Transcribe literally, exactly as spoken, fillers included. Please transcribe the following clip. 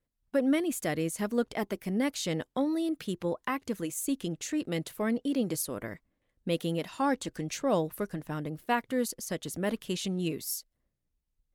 But many studies have looked at the connection only in people actively seeking treatment for an eating disorder, making it hard to control for confounding factors such as medication use.